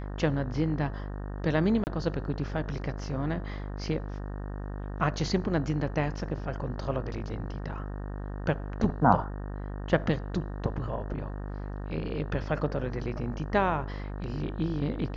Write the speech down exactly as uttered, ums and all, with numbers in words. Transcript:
C'è un'azienda, per la minima cosa per cui ti fa applicazione, si è, ah, c'è sempre un'azienda terza che fa il controllo dell'identità, per tutto, no. cioè per tutto proprio. E per fare il controllo dell'identità, il, il, il,